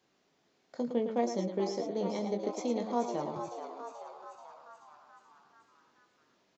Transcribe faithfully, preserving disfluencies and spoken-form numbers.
Conquering Crescent, Bruce Ling, and the Patina Hotel.